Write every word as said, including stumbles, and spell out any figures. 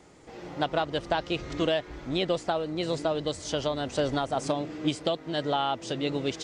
Naprawdę w takich, które nie, dostały, nie zostały dostrzeżone przez nas, a są istotne dla przebiegu wyścigu.